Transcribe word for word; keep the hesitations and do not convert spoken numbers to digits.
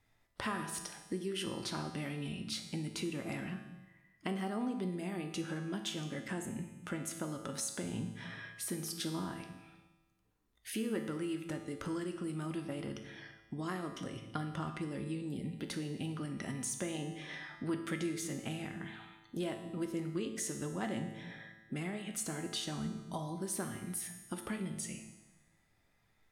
past the usual childbearing age in the Tudor era, and had only been married to her much younger cousin, Prince Philip of Spain, since July. Few had believed that the politically motivated, wildly unpopular union between England and Spain would produce an heir. Yet, within weeks of the wedding, Mary had started showing all the signs of pregnancy.